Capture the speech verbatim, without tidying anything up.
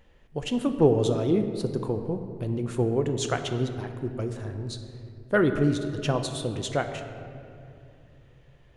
"Watching for boars, are you?" said the corporal, bending forward and scratching his back with both hands, very pleased at the chance of some distraction.